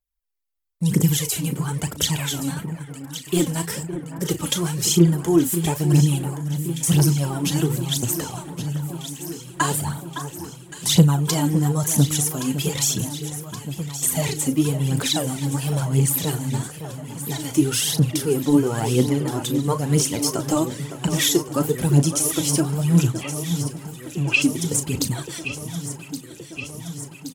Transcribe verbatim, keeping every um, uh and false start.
Nigdy w życiu nie byłam tak przerażona. Jednak, gdy poczułam silny ból w prawym ramieniu, zrozumiałam, że również dostałam. Aza. Trzymam Giannę mocno przy swojej piersi. Serce bije mi jak szalone, moje małe jest ranna. Nawet już nie czuję bólu, a jedyne, o czym mogę myśleć, to to, aby szybko wyprowadzić z kościoła moją żonę. Musi być bezpieczna.